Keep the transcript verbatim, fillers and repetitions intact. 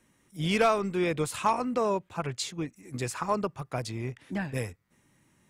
이 라운드에도 사 언더파를 치고 이제 사 언더파까지 네. 네.